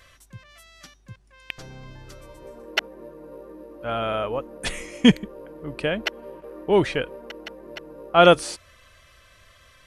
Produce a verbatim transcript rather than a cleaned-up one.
Uh, what? Okay. Oh shit. Ah, that's...